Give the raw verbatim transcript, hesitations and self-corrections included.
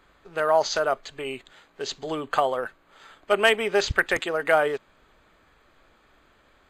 they're all set up to be this blue color. But maybe this particular guy